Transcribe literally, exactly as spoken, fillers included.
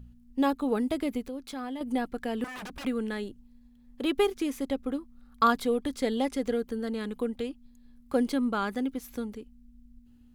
నాకు వంటగదితో చాలా జ్ఞాపకాలు ముడిపడి ఉన్నాయి, రిపేర్ చేసేటప్పుడు ఆ చోటు చెల్లాచెదరవుతుందని అనుకుంటే కొంచెం బాధనిపిస్తుంది.